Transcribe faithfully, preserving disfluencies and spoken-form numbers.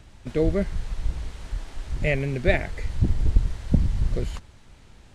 over and in the back, because